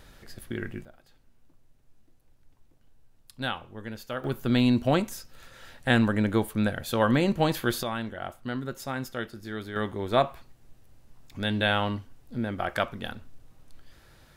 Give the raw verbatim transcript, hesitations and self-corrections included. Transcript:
if we were to do that. Now, we're going to start with the main points, and we're going to go from there. So our main points for a sine graph, remember that sine starts at zero, zero, goes up, and then down, and then back up again.